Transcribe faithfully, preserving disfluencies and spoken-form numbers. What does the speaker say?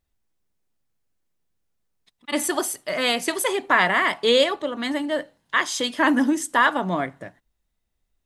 Mas se você, é, se você reparar, eu, pelo menos, ainda achei que ela não estava morta.